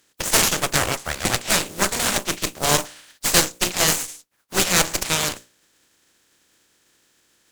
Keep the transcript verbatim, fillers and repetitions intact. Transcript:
essentially what they're offering. They're like, hey, we're going to help you people so because we have the talent